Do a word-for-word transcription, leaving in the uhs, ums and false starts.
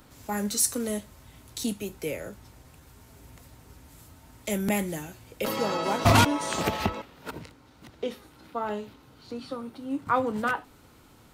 but I'm just gonna keep it there. And Mena, if you are watching this, if I say something to you, I will not